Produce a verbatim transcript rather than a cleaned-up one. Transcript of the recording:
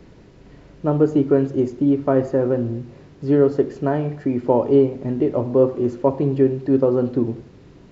number sequence is T five seven zero six nine three four A and date of birth is fourteen June two thousand two